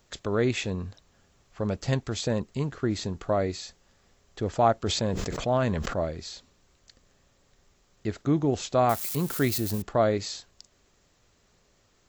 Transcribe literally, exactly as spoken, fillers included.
expiration from a ten percent increase in price to a five percent decline in price. If Google stock increases in price